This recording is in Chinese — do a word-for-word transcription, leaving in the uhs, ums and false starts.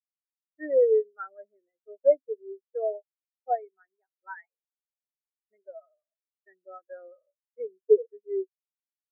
是蛮危险的，所以其实就会蛮仰赖那个整个的运作，就是